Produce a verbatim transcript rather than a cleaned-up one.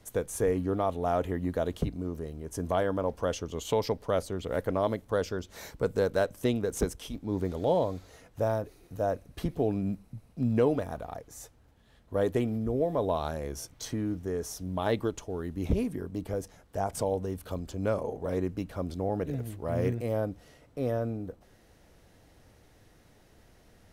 that say you're not allowed here, you got to keep moving. It's environmental pressures or social pressures or economic pressures, but that, that thing that says keep moving along, that, that people n nomadize, right? They normalize to this migratory behavior because that's all they've come to know, right? It becomes normative, mm-hmm. right? And, and